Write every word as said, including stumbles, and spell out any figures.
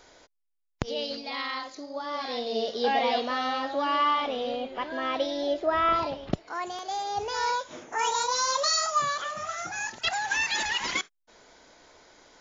Jeila suare, Ibrahima suare, Fatmari suare. Onelele, onelele.